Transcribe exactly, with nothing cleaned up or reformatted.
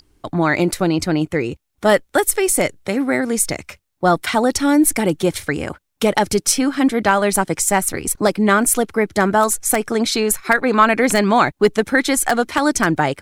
more in twenty twenty-three. But let's face it, they rarely stick. Well, Peloton's got a gift for you. Get up to two hundred dollars off accessories like non-slip grip dumbbells, cycling shoes, heart rate monitors, and more with the purchase of a Peloton bike